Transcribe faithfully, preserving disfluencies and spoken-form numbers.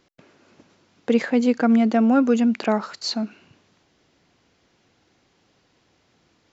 приходи ко мне домой будем трахаться